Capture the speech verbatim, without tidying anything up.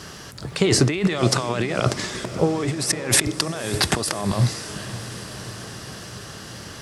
Okej, så det är idealt att ha varierat. Och hur ser fittorna ut på stan då?